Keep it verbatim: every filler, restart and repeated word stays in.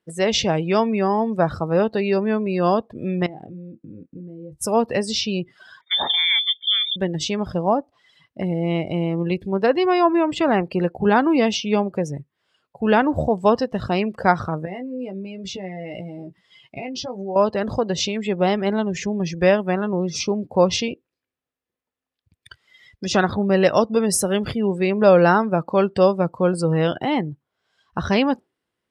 זה שהיום יום והחוויות היומיומיות מייצרות איזושהי בנשים אחרות להתמודד עם היום יום שלהם, כי לכולנו יש יום כזה. כולנו חוות את החיים ככה, ואין ימים ש... אין שבועות, אין חודשים שבהם אין לנו שום משבר ואין לנו שום קושי, ושאנחנו מלאות במסרים חיוביים לעולם והכל טוב והכל זוהר. אין. החיים